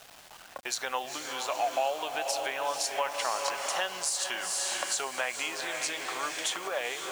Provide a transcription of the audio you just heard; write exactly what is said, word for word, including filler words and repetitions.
is going to lose all of its valence electrons. It tends to. So magnesium's in group two A,